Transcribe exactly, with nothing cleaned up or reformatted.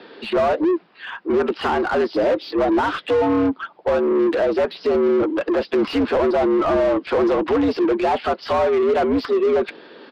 Leuten. Wir bezahlen alles selbst, Übernachtung und äh, selbst den, das Benzin für, unseren, äh, für unsere Bullis und Begleitfahrzeuge, jeder Müsli-Riegel